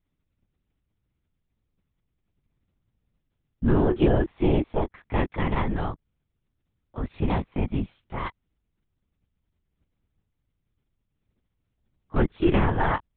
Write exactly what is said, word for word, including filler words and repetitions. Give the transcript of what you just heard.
農業政策課からのお知らせでした。こちらは